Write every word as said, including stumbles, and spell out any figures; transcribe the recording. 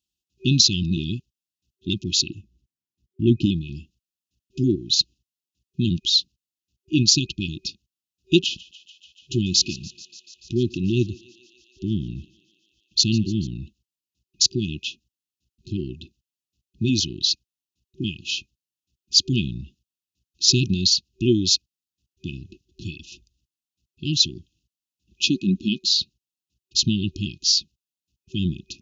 insomnia, leprosy, leukemia, bruise, lumps, insect bite, itch, dry skin, broken lid, burn, sunburn, scratch, cold, measles, rash, sprain, sadness, blues, bad cough, ulcer, chicken pox, smallpox, vomit,